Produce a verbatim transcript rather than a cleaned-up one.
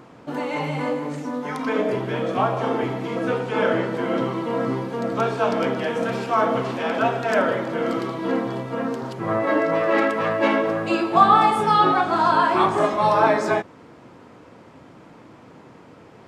You may be taught to make pizza very too, but up against a shark which can a herring do. Be wise, compromise. Compromise.